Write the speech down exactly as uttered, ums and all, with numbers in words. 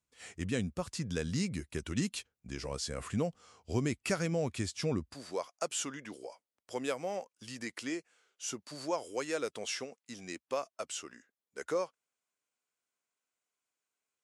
Eh bien, une partie de la Ligue catholique, des gens assez influents, remet carrément en question le pouvoir absolu du roi. Premièrement, l'idée clé, ce pouvoir royal, attention, il n'est pas absolu. D'accord ?